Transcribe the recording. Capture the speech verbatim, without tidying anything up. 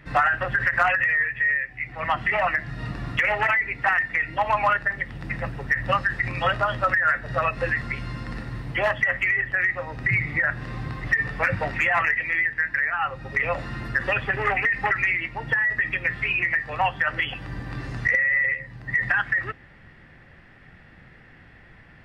para entonces sacar eh, eh, informaciones. Yo le voy a invitar que no me molesten mi justicia, porque entonces si me molestan esa vida, la cosa va a ser difícil. Yo si aquí el servicio de justicia, si fuera confiable, yo me hubiese entregado, porque yo estoy seguro mil por mil, y mucha gente que me sigue y me conoce a mí, eh, está seguro.